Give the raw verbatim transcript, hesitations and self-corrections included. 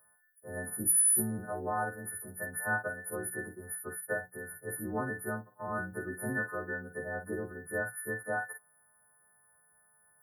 And she's seen a lot of interesting things happen. It's always good to get his perspective. If you want to jump on the retainer program that they have, get over to Jeff Sisak